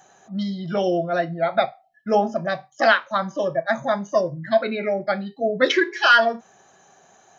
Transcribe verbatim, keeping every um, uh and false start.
มีโรงอะไรอย่างเงี้ยแบบโรงสำหรับสละความโสดแบบอ่ะความโสดเข้าไปในโรงตอนนี้กูไม่ขึ้นคานแล้ว